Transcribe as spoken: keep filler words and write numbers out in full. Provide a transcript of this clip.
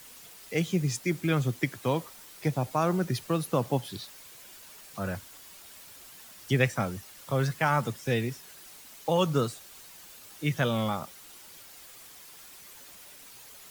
έχει βυζιστεί πλέον στο TikTok και θα πάρουμε τις πρώτες του απόψεις. Ωραία. Κοίταξε να δεις. Χωρίς καν να το ξέρεις, όντως ήθελα να